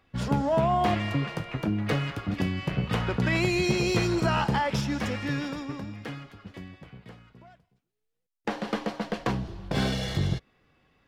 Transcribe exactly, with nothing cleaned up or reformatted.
The things I ask you to do.